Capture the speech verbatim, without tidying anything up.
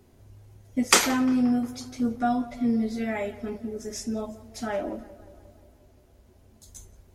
His family moved to Bowlton, Missouri when he was a small child.